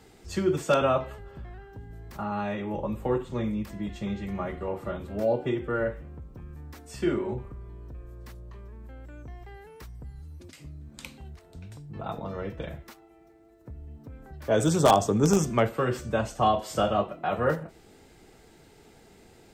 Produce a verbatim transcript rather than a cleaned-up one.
To the setup, I will unfortunately need to be changing my girlfriend's wallpaper to that one right there. Guys, this is awesome. This is my first desktop setup ever.